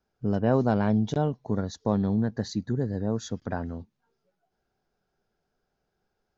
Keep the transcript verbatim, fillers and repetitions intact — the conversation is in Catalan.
La veu de l'àngel correspon a una tessitura de veu soprano.